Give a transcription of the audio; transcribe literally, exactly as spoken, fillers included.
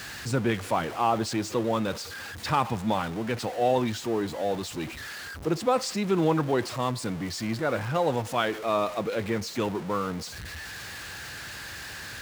is a big fight. Obviously, it's the one that's top of mind. We'll get to all these stories all this week. But it's about Stephen Wonderboy Thompson, B C. He's got a hell of a fight uh, against Gilbert Burns.